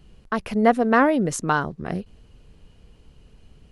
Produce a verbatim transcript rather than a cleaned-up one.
I can never marry Miss Mildmay.